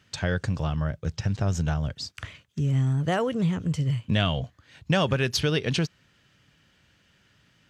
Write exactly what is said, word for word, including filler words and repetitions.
tire conglomerate with ten thousand dollars. Yeah, that wouldn't happen today. No, no, but it's really interesting.